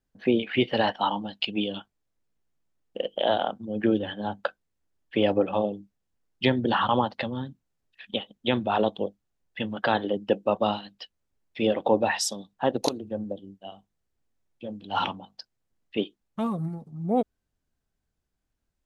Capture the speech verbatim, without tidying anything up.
في في ثلاث أهرامات كبيرة آه، موجودة هناك في أبو الهول. جنب الأهرامات كمان، يعني جنب على طول، في مكان للدبابات، في ركوب أحصنة، هذا كله جنب ال... جنب الأهرامات. في اه، مو مو